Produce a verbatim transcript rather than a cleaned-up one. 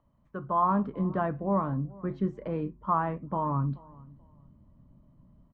the bond in diboron, which is a pi bond.